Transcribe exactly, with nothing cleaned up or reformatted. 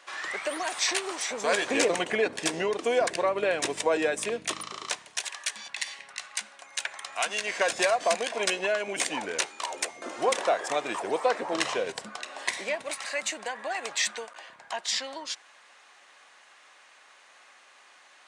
Это мы отшелушиваем. Смотрите, клетки. Это мы клетки мертвые отправляем в освояси. Они не хотят, а мы применяем усилия. Вот так, смотрите, вот так и получается. Я просто хочу добавить, что отшелушивание...